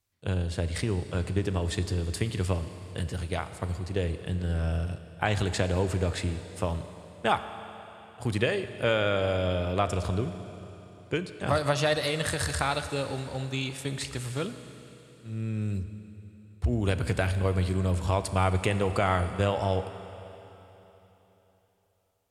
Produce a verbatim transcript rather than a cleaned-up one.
Uh, zei die Giel, uh, ik heb dit in mijn hoofd zitten, wat vind je ervan? En toen dacht ik, ja, fucking goed idee. En uh, eigenlijk zei de hoofdredactie van, ja, goed idee, uh, laten we dat gaan doen. Punt. Ja. Was jij de enige gegadigde om, om die functie te vervullen? Mm, poeh, daar heb ik het eigenlijk nooit met Jeroen over gehad. Maar we kenden elkaar wel al